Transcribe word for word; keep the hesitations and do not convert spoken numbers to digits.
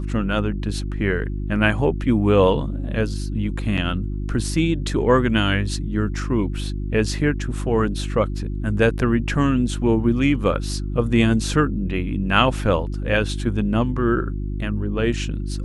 after another disappeared, and I hope you will, as you can, proceed to organize your troops as heretofore instructed, and that the returns will relieve us of the uncertainty now felt as to the number and relations